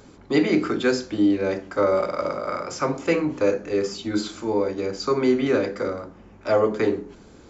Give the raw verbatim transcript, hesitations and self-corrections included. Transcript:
maybe it could just be like uh something that is useful I guess so maybe like a aeroplane